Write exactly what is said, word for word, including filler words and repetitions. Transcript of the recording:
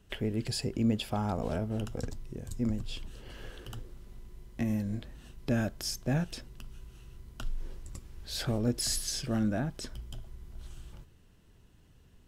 created. You could say image file or whatever, but yeah, image. And that's that. So let's run that.